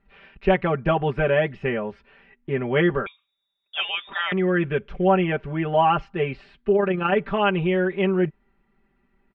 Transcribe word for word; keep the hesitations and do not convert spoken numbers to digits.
Check out Double Z Ag Sales in Weyburn. January the twentieth, we lost a sporting icon here in Regina.